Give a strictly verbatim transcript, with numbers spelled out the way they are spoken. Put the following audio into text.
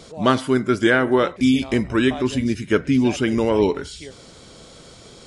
más fuentes de agua y en proyectos significativos e innovadores.